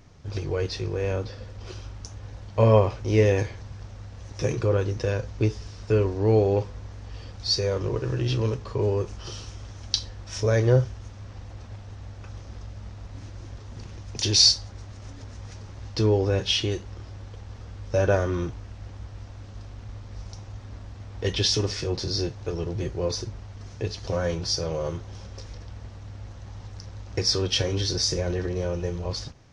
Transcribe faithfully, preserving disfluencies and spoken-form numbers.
It'd be way too loud. Oh, yeah. Thank God I did that with the raw sound or whatever it is you want to call it. Flanger. Just do all that shit that um it just sort of filters it a little bit whilst it, it's playing, so um it sort of changes the sound every now and then whilst